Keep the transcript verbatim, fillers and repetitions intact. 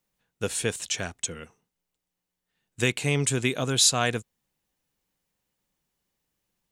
The fifth chapter. They came to the other side of